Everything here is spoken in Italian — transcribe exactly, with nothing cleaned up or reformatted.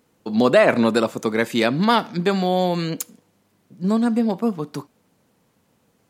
moderno della fotografia, ma abbiamo non abbiamo proprio toccato